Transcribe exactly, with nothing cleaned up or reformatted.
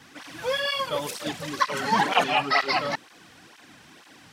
Fell asleep in the